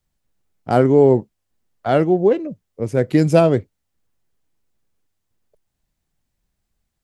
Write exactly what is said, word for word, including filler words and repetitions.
Algo, algo bueno. O sea, quién sabe.